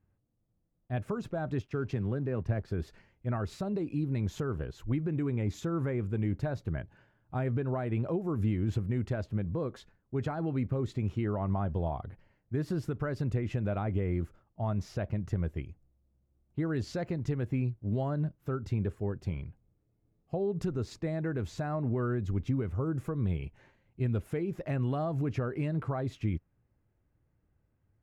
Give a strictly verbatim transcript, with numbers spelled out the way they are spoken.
At First Baptist Church in Lindale, Texas, in our Sunday evening service, we've been doing a survey of the New Testament. I have been writing overviews of New Testament books, which I will be posting here on my blog. This is the presentation that I gave on Second Timothy. Here is Second Timothy one, thirteen to fourteen. Hold to the standard of sound words which you have heard from me, in the faith and love which are in Christ Jesus.